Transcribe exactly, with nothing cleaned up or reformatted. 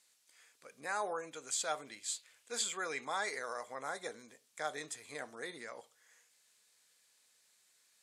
But now we're into the seventies. This is really my era when I get in, got into ham radio.